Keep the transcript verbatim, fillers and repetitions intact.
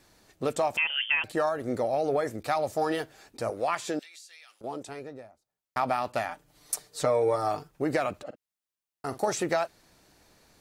Lift off in the backyard. You can go all the way from California to Washington, D C on one tank of gas. How about that? So uh, we've got a, of course, you've got